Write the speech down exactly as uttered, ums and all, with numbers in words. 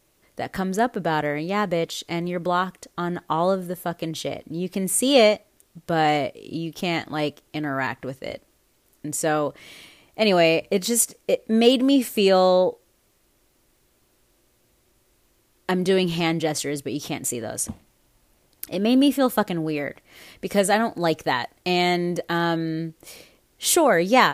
that comes up about her. Yeah, bitch. And you're blocked on all of the fucking shit. You can see it, but you can't like interact with it. And so anyway, it just, it made me feel, I'm doing hand gestures, but you can't see those. It made me feel fucking weird because I don't like that. And, um, sure, yeah,